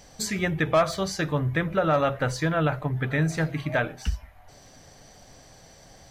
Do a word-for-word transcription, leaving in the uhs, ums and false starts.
un siguiente paso se contempla la adaptación a las competencias digitales.